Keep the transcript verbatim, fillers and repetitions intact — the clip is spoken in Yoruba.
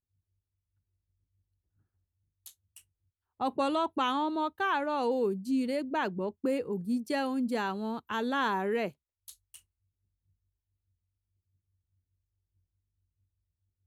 Ọ̀pọ̀lọpọ̀ àwọn ọmọ Káàárọ̀-o-ò-jíire gbàgbọ́ pé ògì jẹ́ oúnjẹ àwọn aláàárẹ̀.